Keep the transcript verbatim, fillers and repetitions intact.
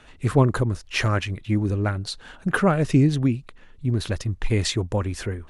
If one cometh charging at you with a lance, and crieth he is weak, you must let him pierce your body through.